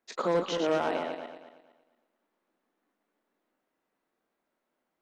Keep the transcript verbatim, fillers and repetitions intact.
It's called Jiraiya.